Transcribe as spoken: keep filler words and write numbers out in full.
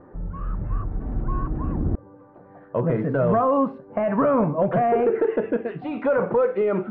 Okay, Listen, so Rose had room, okay? She could have put him